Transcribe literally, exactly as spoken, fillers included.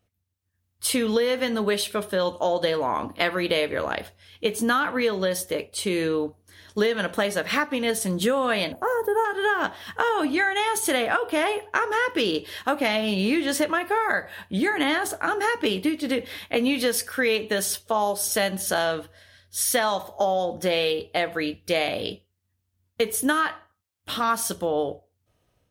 to live in the wish fulfilled all day long, every day of your life. It's not realistic to live in a place of happiness and joy and oh, da, da, da, da. Oh, you're an ass today. Okay, I'm happy. Okay, you just hit my car. You're an ass. I'm happy. Do, do, do. And you just create this false sense of self all day, every day. It's not possible